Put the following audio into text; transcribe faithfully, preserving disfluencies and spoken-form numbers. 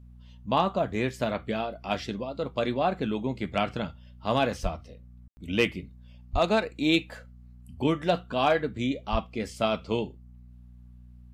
माँ का ढेर सारा प्यार, आशीर्वाद और परिवार के लोगों की प्रार्थना हमारे साथ है। लेकिन अगर एक गुड लक कार्ड भी आपके साथ हो